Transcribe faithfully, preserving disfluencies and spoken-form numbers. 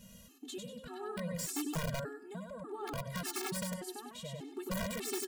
J D. Power ranks C D number one in customer satisfaction with mattresses